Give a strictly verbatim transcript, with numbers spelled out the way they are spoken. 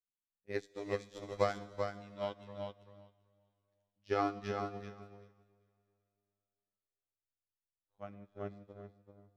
Esto es one one not not John John Juan Juan